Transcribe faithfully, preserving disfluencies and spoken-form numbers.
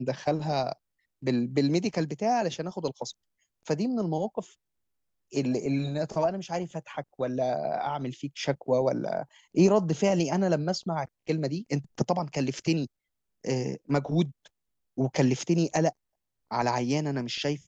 ندخلها بال... بالميديكال بتاعي علشان اخد الخصم. فدي من المواقف اللي, اللي طب انا مش عارف اضحك ولا اعمل فيك شكوى ولا ايه رد فعلي انا لما اسمع الكلمه دي. انت طبعا كلفتني مجهود وكلفتني قلق على عيان انا مش شايف